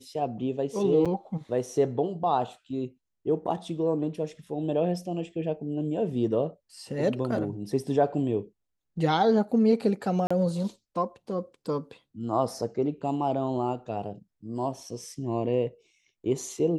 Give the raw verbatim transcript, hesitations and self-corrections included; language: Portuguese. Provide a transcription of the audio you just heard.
se abrir vai Ô, ser, louco. vai ser bombástico, que eu particularmente eu acho que foi o melhor restaurante que eu já comi na minha vida, ó. Fogo do Sério, cara? Bambu. Não sei se tu já comeu. Já, já comi aquele camarãozinho top, top, top. Nossa, aquele camarão lá, cara. Nossa senhora, é excelente.